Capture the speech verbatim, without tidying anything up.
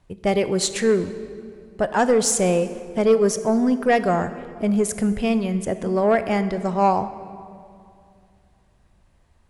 that it was true, but others say that it was only Gregor and his companions at the lower end of the hall.